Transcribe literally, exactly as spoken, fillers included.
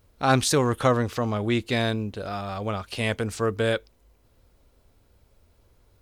I'm still recovering from my weekend. Uh, I went out camping for a bit.